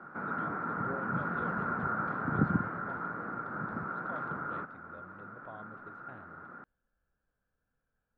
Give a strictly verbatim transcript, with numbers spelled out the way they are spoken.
drawing her earring from Peter's pocket, was contemplating them in the palm of his hand.